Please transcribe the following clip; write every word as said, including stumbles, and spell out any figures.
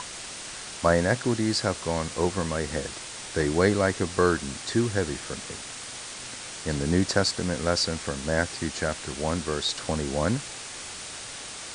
My iniquities have gone over my head. They weigh like a burden, too heavy for me. In the New Testament lesson from Matthew chapter one, verse twenty-one,